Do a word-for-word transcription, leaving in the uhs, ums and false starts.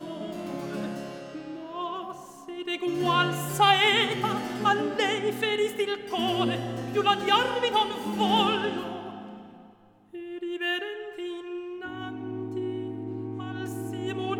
Egual saeta a lei feristi il core, più l'odiarvi non voglio, e riverenti innanti al Simone